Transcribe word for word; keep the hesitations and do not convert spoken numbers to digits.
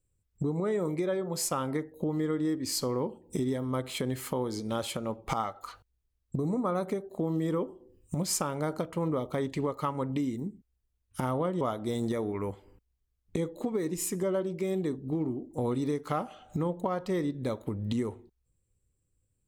Bwe mweyongerayo musanga ekkuumiro ly'ebisolo erya Murchison Falls National Park. Bwe mumalako ekkuumiro musanga akatundu akayitibwa Kamudini awali ag'enjawulo. Ekkubo erisigala ligenda eggulu olireka n'okwata eridda ku ddyo.